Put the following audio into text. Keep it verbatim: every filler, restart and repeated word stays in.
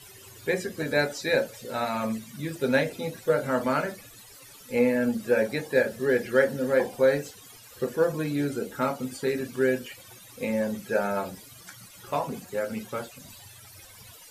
basically that's it. Um, use the nineteenth fret harmonic and uh, get that bridge right in the right place. Preferably use a compensated bridge, and um, call me if you have any questions.